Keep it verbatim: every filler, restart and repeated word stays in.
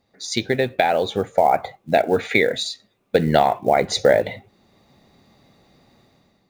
Secretive battles were fought that were fierce, but not widespread.